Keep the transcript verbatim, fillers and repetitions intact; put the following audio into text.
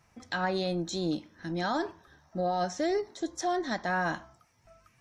아이엔지 하면 무엇을 추천하다,